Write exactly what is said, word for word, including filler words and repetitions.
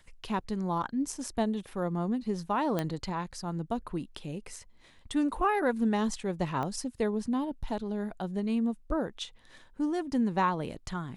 Captain Lawton suspended for a moment his violent attacks on the buckwheat cakes to inquire of the master of the house if there was not a peddler of the name of Birch who lived in the valley at times.